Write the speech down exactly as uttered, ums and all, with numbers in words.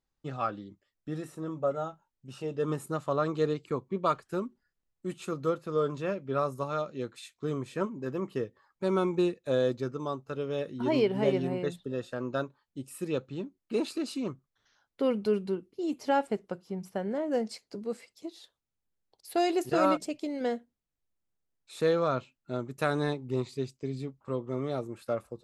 haliyim. Birisinin bana bir şey demesine falan gerek yok. Bir baktım üç yıl dört yıl önce biraz daha yakışıklıymışım. Dedim ki hemen bir e, cadı mantarı ve Hayır, yirmi ila hayır, yirmi beş hayır. bileşenden iksir yapayım. Gençleşeyim. Dur, dur, dur. Bir itiraf et bakayım sen. Nereden çıktı bu fikir? Söyle, söyle, Ya çekinme. şey var, e, bir tane gençleştirici programı yazmışlar